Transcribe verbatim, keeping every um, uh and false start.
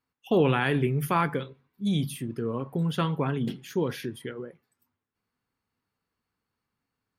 后来林发耿亦取得工商管理硕士学位。